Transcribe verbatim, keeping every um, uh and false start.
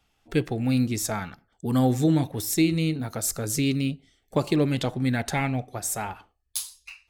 Upepo mwingi sana unaovuma kusini na kaskazini kwa kilomita kumi na tano kwa saa.